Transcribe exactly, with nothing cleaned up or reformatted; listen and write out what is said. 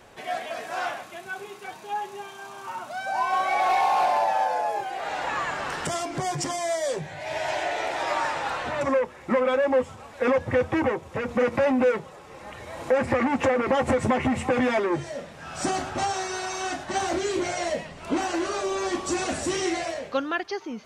Lograremos el objetivo que pretende esta lucha de bases magisteriales. Zapata vive, la lucha sigue. Con marchas